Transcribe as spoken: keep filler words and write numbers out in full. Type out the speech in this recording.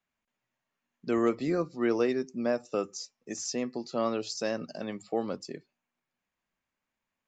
The review of related methods is simple to understand and informative.